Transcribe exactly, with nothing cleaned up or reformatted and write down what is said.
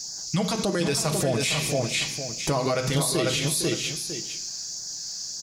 Nunca tomei dessa fonte. Então agora tenho sede.